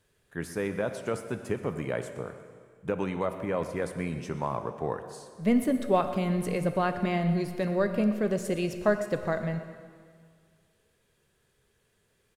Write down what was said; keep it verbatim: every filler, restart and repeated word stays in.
Say that's just the tip of the iceberg. W F P L's Yasmin Shama reports. Vincent Watkins is a black man who's been working for the city's parks department